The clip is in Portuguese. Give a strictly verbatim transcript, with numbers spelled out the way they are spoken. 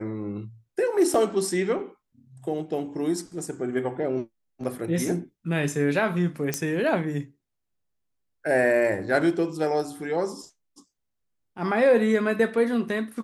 hum, tem uma Missão Impossível com o Tom Cruise, que você pode ver qualquer um da franquia. Esse, não, esse aí eu já vi, pô. Esse aí eu já vi. É, já viu todos os Velozes e Furiosos? A maioria, mas depois de um tempo